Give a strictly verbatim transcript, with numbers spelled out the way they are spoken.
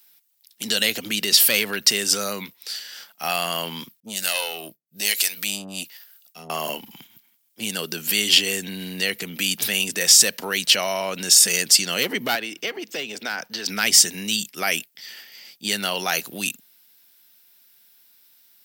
You know, there can be this favoritism. Um, you know, there can be, um, you know, division. There can be things that separate y'all in the sense, you know, everybody, everything is not just nice and neat. Like, you know, like we,